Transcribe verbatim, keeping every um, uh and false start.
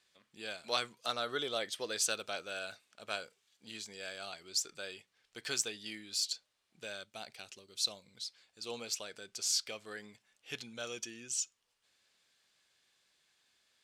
Yeah, well, I, and I really liked what they said about their about using the A I was that they because they used their back catalogue of songs, it's almost like they're discovering hidden melodies.